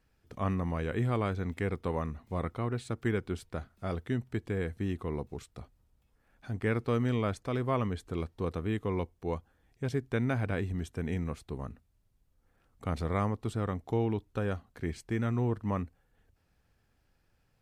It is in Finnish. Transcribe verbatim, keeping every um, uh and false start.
Anna-Maija Ihalaisen kertovan Varkaudessa pidetystä L kymmenen T-viikonlopusta. Hän kertoi, millaista oli valmistella tuota viikonloppua ja sitten nähdä ihmisten innostuvan. Kansanraamattuseuran kouluttaja Kristiina Nordman